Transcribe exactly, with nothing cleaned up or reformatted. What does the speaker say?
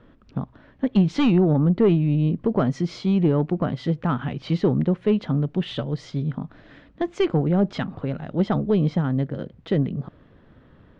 好，那以至于我们对于不管是溪流，不管是大海，其实我们都非常的不熟悉哈。那这个我要讲回来，我想问一下那个振麟哈，